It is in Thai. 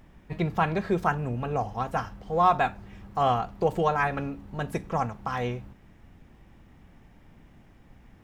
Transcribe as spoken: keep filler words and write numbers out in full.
กินฟันก็คือฟันหนูมันหลอจ้ะเพราะว่าแบบเอ่อตัวฟลูออไรด์มันมันสึกกร่อนออกไป